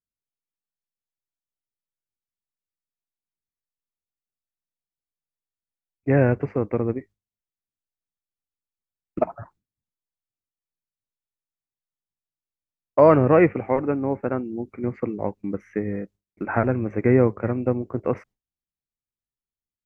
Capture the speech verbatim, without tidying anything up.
يا تصل الدرجة دي؟ لا. اه انا رأيي في الحوار ده ان هو فعلا ممكن يوصل للعقم، بس الحالة المزاجية والكلام ده ممكن تأثر.